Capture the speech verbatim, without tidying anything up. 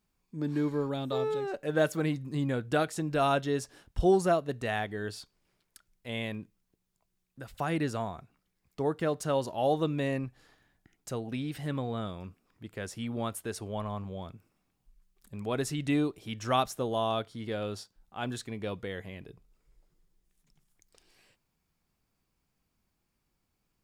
maneuver around objects. And that's when he, you know, ducks and dodges, pulls out the daggers, and the fight is on. Thorkel tells all the men to leave him alone because he wants this one-on-one. And what does he do? He drops the log. He goes, I'm just going to go barehanded.